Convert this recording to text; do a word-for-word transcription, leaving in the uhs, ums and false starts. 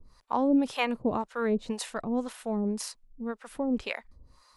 All the mechanical operations for all the forms were performed here.